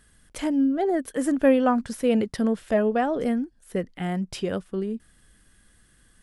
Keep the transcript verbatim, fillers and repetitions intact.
Ten minutes isn't very long to say an eternal farewell in, said Anne tearfully.